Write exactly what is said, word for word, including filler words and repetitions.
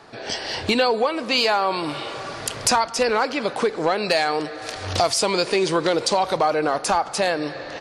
You know, one of the um, top ten, and I'll give a quick rundown of some of the things we're going to talk about in our top ten.